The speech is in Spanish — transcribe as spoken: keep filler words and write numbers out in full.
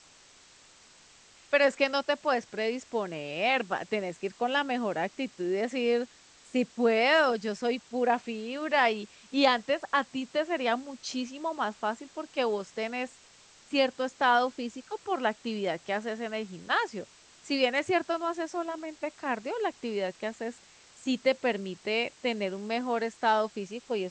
Pero es que no te puedes predisponer, va- tenés que ir con la mejor actitud y decir, si puedo, yo soy pura fibra y, y antes a ti te sería muchísimo más fácil porque vos tenés cierto estado físico por la actividad que haces en el gimnasio. Si bien es cierto, no haces solamente cardio, la actividad que haces sí te permite tener un mejor estado físico y